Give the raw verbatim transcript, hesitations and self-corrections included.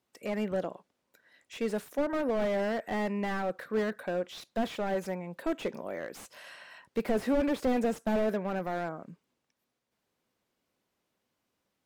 Annie Little. She's a former lawyer and now a career coach specializing in coaching lawyers, because who understands us better than one of our own?